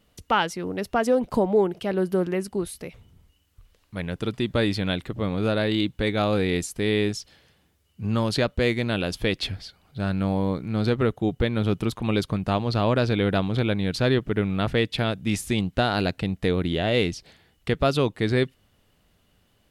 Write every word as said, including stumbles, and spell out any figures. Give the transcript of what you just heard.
espacio, un espacio en común que a los dos les guste. Bueno, otro tip adicional que podemos dar ahí pegado de este es no se apeguen a las fechas. O sea, no, no se preocupen, nosotros como les contábamos ahora celebramos el aniversario, pero en una fecha distinta a la que en teoría es. ¿Qué pasó? Que ese